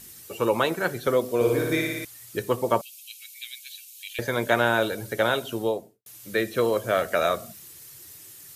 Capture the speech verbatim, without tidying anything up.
solo Minecraft y solo Call of Duty. Y después poco a poco, prácticamente, en el canal, en este canal subo, de hecho, o sea, cada